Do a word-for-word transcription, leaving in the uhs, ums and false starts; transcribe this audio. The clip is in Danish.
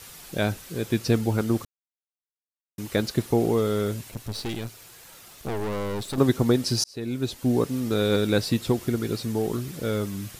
ja, det tempo, han nu ganske få øh, kan passere. Og øh, så når vi kommer ind til selve spurten, øh, lad os sige to kilometer til mål, øh,